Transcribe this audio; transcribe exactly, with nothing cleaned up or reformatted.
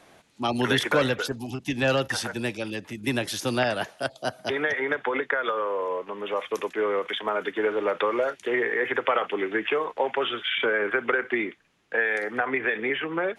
Μα μου δυσκόλεψε που την ερώτηση την έκανε, την δίναξε στον αέρα. Είναι, είναι πολύ καλό νομίζω αυτό το οποίο επισημάνατε κύριε Δελατόλα και έχετε πάρα πολύ δίκιο. Όπως ε, δεν πρέπει ε, να μηδενίζουμε